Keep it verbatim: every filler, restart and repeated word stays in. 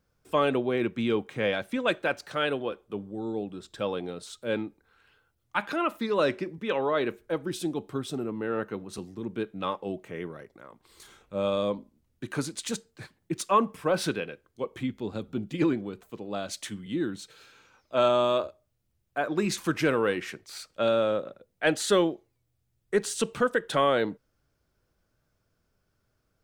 find a way to be okay. I feel like that's kind of what the world is telling us. And I kind of feel like it would be all right if every single person in America was a little bit not okay right now. Um, because it's just, it's unprecedented what people have been dealing with for the last two years, uh, at least for generations. Uh, and so it's the perfect time